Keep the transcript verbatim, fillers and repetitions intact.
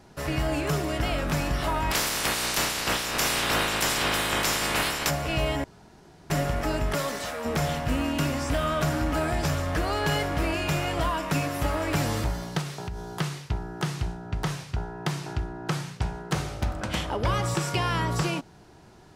Feel you in every heart. In it could come true. These numbers could be lucky for you. I watch the sky change.